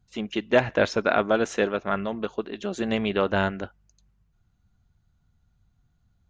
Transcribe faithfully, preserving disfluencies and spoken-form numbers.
که ده درصد اول ثروتمندان به خود اجازه نمیدادند.